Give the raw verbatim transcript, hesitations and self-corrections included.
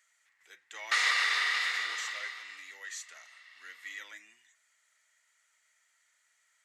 The diver forced open the oyster, revealing